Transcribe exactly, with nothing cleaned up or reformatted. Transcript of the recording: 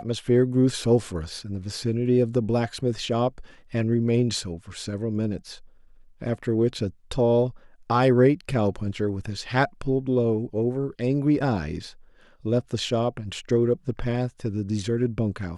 atmosphere grew sulphurous in the vicinity of the blacksmith shop and remained so for several minutes, after which a tall, irate cowpuncher with his hat pulled low over angry eyes left the shop and strode up the path to the deserted bunkhouse.